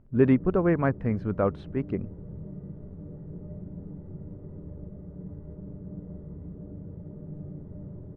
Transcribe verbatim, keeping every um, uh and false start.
Liddy put away my things without speaking.